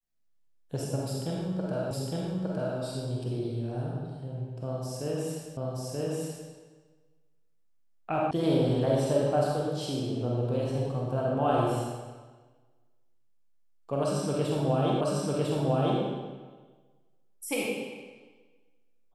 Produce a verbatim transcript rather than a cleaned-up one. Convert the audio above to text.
Estamos empatados, empatados, mi querida. Entonces, entonces, update la isla de Pascua en Chile, donde puedes encontrar moais. ¿Conoces lo que es un moai? ¿Conoces lo que es un moai? Sí,